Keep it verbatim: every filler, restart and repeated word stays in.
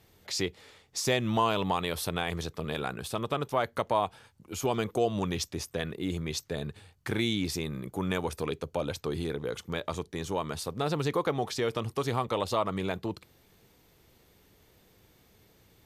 sen maailman, jossa nämä ihmiset on elänyt. Sanotaan nyt vaikkapa Suomen kommunististen ihmisten kriisin, kun Neuvostoliitto paljastui hirviöksi, kun me asuttiin Suomessa. Nämä on sellaisia kokemuksia, joita on tosi hankala saada millään tutkimuksella.